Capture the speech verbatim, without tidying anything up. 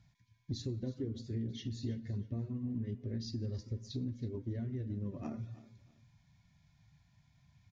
I soldati austriaci si accamparono nei pressi della stazione ferroviaria di Novara.